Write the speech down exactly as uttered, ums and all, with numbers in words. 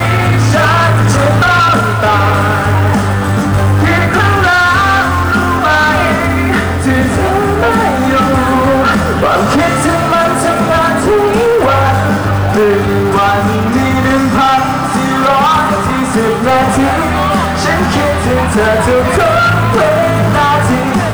วันมีหนึ่งพันสี่ร้อยสี่สิบนาทีฉันคิดถึงเธอทุก